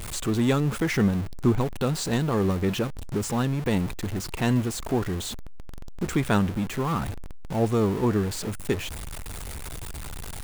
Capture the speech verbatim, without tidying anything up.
Next was a young fisherman, who helped us and our luggage up the slimy bank to his canvas quarters, which we found to be dry, although odorous of fish.